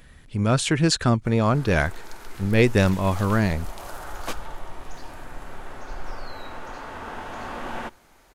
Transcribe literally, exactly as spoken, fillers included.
He mustered his company on deck and made them a harangue.